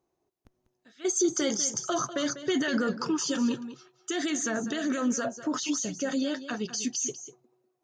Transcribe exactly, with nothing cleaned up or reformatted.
Récitaliste hors pair, pédagogue confirmée, Teresa Berganza poursuit sa carrière avec succès.